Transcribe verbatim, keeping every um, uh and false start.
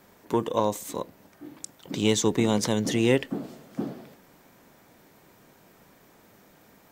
output of T S O P one seven three eight.